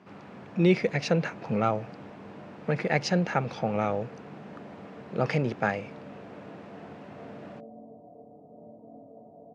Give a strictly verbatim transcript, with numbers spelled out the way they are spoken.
นี่คือแอคชั่นไทม์ของเรามันคือแอคชั่นไทม์ของเราเราแค่หนีไป